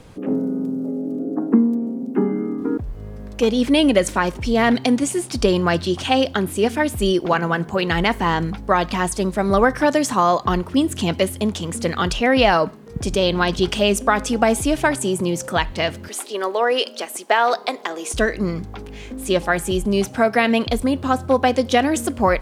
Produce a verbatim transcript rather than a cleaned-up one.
Good evening, it is five p.m. and this is Today in Y G K on C F R C one oh one point nine F M, broadcasting from Lower Carruthers Hall on Queen's Campus in Kingston, Ontario. Today in Y G K is brought to you by C F R C's News Collective, Christina Laurie, Jesse Bell, and Ellie Sturton. C F R C's news programming is made possible by the generous support